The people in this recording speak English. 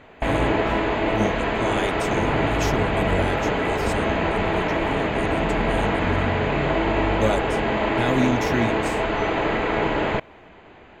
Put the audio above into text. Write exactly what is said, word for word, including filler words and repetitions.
won't apply to a short interaction with some individual and into randomly. But how you treat